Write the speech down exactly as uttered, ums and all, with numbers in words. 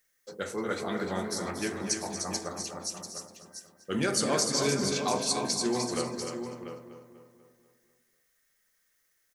erfolgreich angewandt, sondern hier kommt es auch ganz klar. Bei mir hat es so ausgesehen, dass ich Autoselektion oder, oder, oder